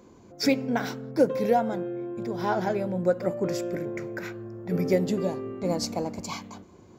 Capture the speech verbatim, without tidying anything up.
fitnah, kegeraman, itu hal-hal yang membuat Roh Kudus berduka. Demikian juga dengan segala kejahatan.